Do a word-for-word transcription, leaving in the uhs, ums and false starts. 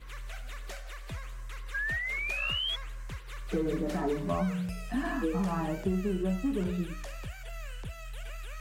给人家打电话，啊，这是一个这个事情。